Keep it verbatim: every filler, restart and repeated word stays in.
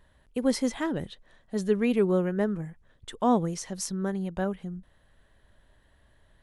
It was his habit, as the reader will remember, to always have some money about him.